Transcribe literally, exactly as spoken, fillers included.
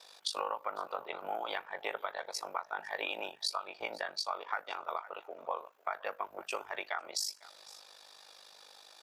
seluruh penuntut ilmu yang hadir pada kesempatan hari ini, sholihin dan sholihat yang telah berkumpul pada penghujung hari Kamis.